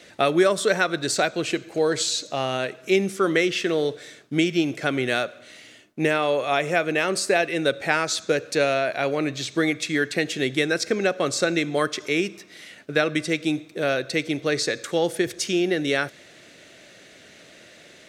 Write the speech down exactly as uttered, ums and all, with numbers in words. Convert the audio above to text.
Uh, we also have a discipleship course, uh, informational meeting coming up. Now, I have announced that in the past, but uh, I want to just bring it to your attention again. That's coming up on Sunday, March eighth. That'll be taking uh, taking place at twelve fifteen in the afternoon.